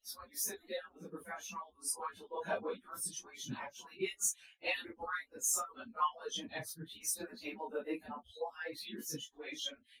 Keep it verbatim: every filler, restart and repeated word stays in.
So when you sit down with a professional who's going to look at what your situation actually is and bring some knowledge and expertise to the table that they can apply to your situation,